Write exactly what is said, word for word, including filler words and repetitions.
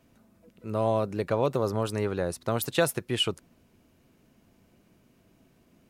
но для кого-то, возможно, являюсь. Потому что часто пишут